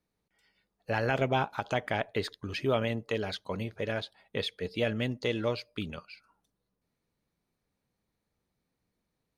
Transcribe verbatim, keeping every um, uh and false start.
La larva ataca exclusivamente las coníferas, especialmente los pinos.